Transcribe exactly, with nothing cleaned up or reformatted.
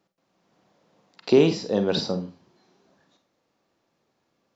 кейс эмерсон